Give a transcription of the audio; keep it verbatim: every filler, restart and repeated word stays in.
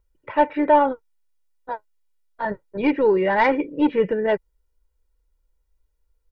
他知道了，呃，女主原来一直都在